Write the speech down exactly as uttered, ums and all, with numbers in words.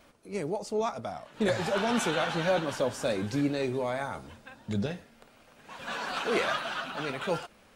Yeah, what's all that about? You know, at one stage I actually heard myself say, do you know who I am? Did they? Oh, yeah. I mean, of course...